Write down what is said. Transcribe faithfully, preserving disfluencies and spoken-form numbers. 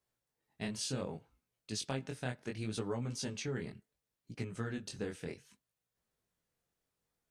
And so, despite the fact that he was a Roman centurion, he converted to their faith.